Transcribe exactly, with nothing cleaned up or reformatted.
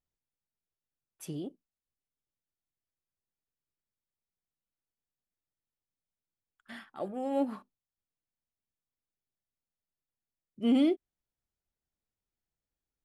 Sí, uh, ujú,